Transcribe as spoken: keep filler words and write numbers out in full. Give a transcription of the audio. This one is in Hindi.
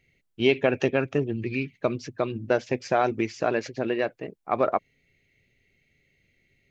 ये करते करते जिंदगी कम से कम दस एक साल बीस साल ऐसे चले जाते हैं। अब अब